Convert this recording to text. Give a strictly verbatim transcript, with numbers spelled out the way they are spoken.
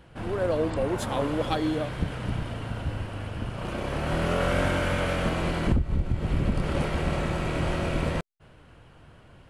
屌你老母臭閪啊！